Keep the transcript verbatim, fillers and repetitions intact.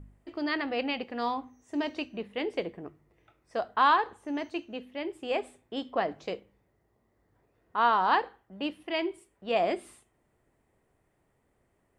இதுக்கு தான் நம்ம என்ன எடுக்கணும், சிமெட்ரிக் டிஃப்ரென்ஸ் எடுக்கணும். So R symmetric difference S equal to are difference S